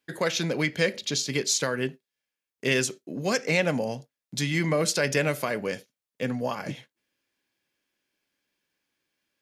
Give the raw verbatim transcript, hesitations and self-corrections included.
question that we picked just to get started is, what animal do you most identify with and why?